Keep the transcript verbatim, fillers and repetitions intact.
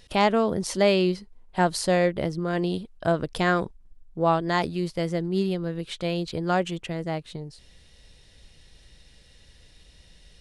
Cattle and slaves have served as money of account while not used as a medium of exchange in larger transactions.